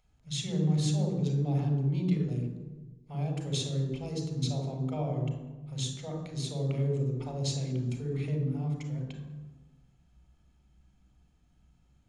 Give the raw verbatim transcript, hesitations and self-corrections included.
Monsieur, my sword was in my hand immediately. My adversary placed himself on guard. I struck his sword over the palisade and threw him after it.